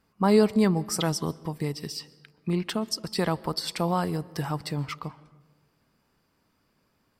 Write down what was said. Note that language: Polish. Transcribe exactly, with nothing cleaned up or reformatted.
Major nie mógł zrazu odpowiedzieć. Milcząc, ocierał pot z czoła i oddychał ciężko.